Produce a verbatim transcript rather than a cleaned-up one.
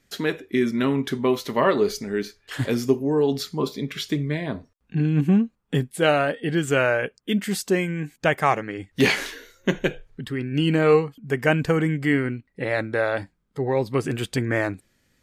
Smith is known to most of our listeners as the world's most interesting man. Mm-hmm. It's uh, it is a interesting dichotomy. Yeah. Between Nino, the gun-toting goon, and uh, the world's most interesting man.